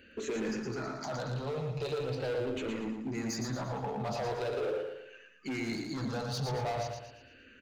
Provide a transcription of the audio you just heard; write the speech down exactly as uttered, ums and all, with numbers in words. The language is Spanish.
O sea, a ver, yo en teatro no he estado mucho, ni en cine tampoco, más hago teatro, y, y entonces es un poco más